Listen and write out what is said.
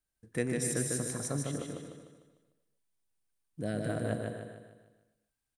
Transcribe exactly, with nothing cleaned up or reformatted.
التاني لسه لسه متحسمش. ده ده ده